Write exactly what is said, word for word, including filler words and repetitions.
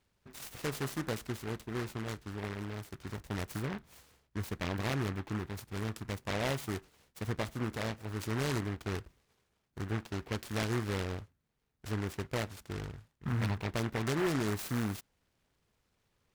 Très précis parce que se retrouver au chômage du jour au lendemain, c'est toujours traumatisant. Mais c'est pas un drame, il y a beaucoup de nos concitoyens qui passent par là, c'est, ça fait partie d'une carrière professionnelle, et donc, euh, et donc euh, quoi qu'il arrive, euh, je me fais peur, parce que mmh. on n'entend pas une pour gagner, mais si...